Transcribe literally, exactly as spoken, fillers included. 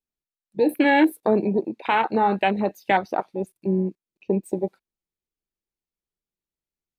Business und 'n guten Partner und dann hätte ich, glaube ich, auch Lust, 'n Kind zu bekommen.